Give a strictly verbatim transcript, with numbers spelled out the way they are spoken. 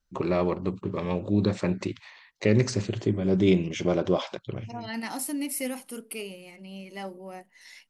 كلها برضه بتبقى موجودة، فانت كأنك سافرتي بلدين مش بلد واحدة كمان اه، يعني. انا اصلا نفسي اروح تركيا، يعني لو